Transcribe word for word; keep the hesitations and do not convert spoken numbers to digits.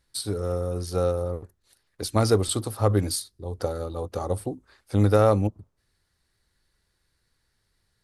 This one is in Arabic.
ذا اسمها ذا بيرسوت اوف هابينس، لو تع... لو تعرفوا الفيلم ده.